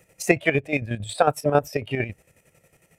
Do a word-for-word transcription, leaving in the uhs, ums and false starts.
sécurité, du, du sentiment de sécurité.